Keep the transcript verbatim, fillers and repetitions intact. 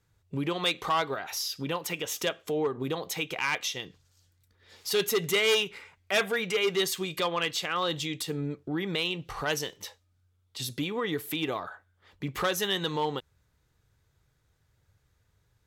We don't make progress. We don't take a step forward. We don't take action. So today, every day this week, I want to challenge you to remain present. Just be where your feet are. Be present in the moment.